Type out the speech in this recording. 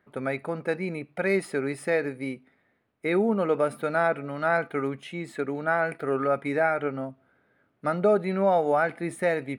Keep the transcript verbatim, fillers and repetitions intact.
Ma i contadini presero i servi e uno lo bastonarono, un altro lo uccisero, un altro lo lapidarono. Mandò di nuovo altri servi